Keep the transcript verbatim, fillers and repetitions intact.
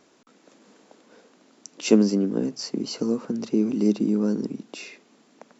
чем занимается веселов андрей валерий иванович